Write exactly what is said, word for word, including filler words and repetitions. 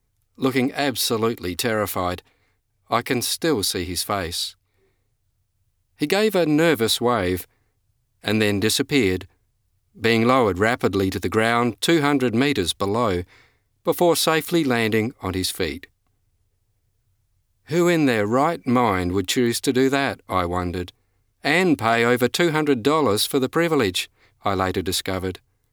looking absolutely terrified. I can still see his face. He gave a nervous wave and then disappeared, being lowered rapidly to the ground two hundred metres below, before safely landing on his feet. Who in their right mind would choose to do that, I wondered, and pay over two hundred dollars for the privilege, I later discovered.